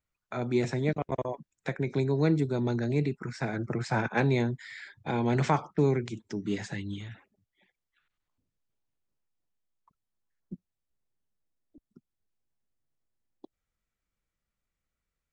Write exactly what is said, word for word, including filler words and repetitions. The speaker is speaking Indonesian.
Uh, biasanya kalau teknik lingkungan juga magangnya di perusahaan-perusahaan yang uh, manufaktur gitu biasanya.